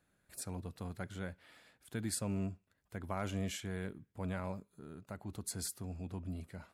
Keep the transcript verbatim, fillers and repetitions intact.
chcelo do toho. Takže vtedy som tak vážnejšie poňal takúto cestu hudobníka.